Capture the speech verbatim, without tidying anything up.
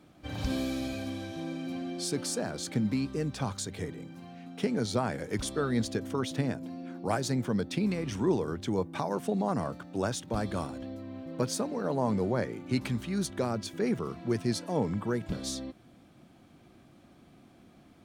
Success can be intoxicating. King Uzziah experienced it firsthand, rising from a teenage ruler to a powerful monarch blessed by God. But somewhere along the way, he confused God's favor with his own greatness.